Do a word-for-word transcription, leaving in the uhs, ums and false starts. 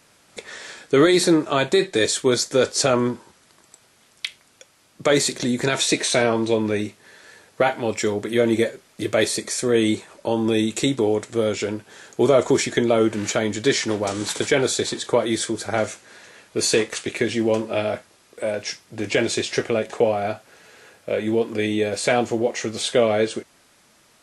The reason I did this was that um, basically you can have six sounds on the rack module, but you only get your basic three on the keyboard version, although of course you can load and change additional ones. For Genesis it's quite useful to have the six, because you want uh, uh, tr the Genesis triple eight choir, uh, you want the uh, sound for Watcher of the Skies, which